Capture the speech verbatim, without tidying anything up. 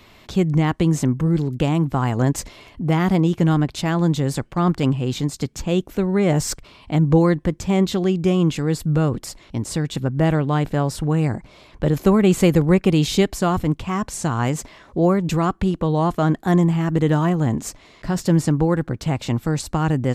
Kidnappings and brutal gang violence, that and economic challenges are prompting Haitians to take the risk and board potentially dangerous boats in search of a better life elsewhere. But authorities say the rickety ships often capsize or drop people off on uninhabited islands. Customs and Border Protection first spotted this